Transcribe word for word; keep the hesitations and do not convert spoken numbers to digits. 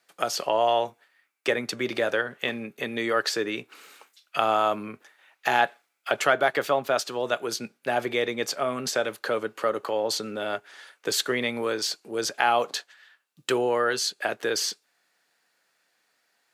us all getting to be together in, in New York City um, at a Tribeca Film Festival that was navigating its own set of COVID protocols, and the the screening was was outdoors at this